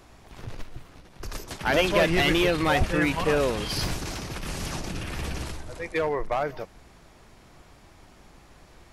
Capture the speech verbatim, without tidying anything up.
I didn't get any of my three kills. I think they all revived him.